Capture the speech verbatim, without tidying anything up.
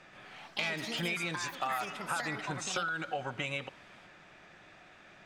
and, and Canadians uh, having concern over being able